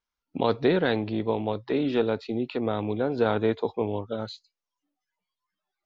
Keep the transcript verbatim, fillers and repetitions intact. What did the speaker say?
ماده رنگی با ماده ژلاتینی که معمولاً زرده تخم مرغ است